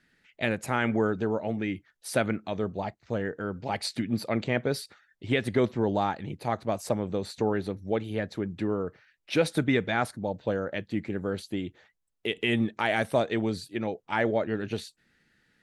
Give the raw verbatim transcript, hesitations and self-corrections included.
at a time where there were only seven other black player or black students on campus. He had to go through a lot, and he talked about some of those stories of what he had to endure just to be a basketball player at Duke University. And I, I thought it was, you know, I want you to just